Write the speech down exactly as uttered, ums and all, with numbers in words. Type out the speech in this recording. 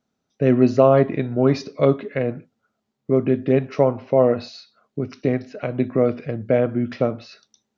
They reside in moist oak and rhododendron forests with dense undergrowth and bamboo clumps.